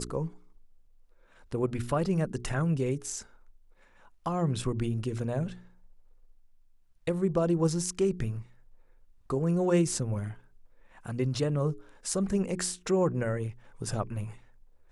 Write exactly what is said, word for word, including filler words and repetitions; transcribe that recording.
There would be fighting at the town gates. Arms were being given out. Everybody was escaping, going away somewhere, and in general, something extraordinary was happening.